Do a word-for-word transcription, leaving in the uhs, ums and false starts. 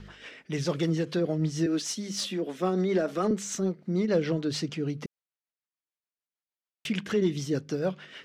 Les organisateurs ont misé aussi sur vingt mille à vingt-cinq mille agents de sécurité. Filtrer les visiteurs,